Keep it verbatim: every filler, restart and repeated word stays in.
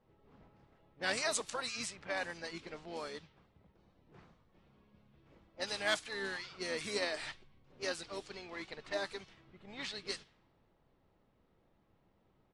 Now, he has a pretty easy pattern that you can avoid. And then after yeah, he, uh, he has an opening where you can attack him, you can usually get